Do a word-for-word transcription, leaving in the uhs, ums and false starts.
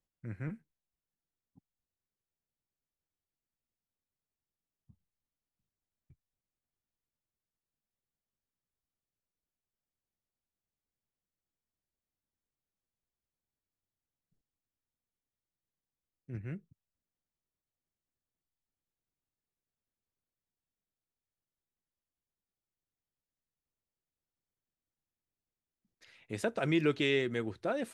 Ujú. Ujú. Exacto, a mí lo que me gustaba de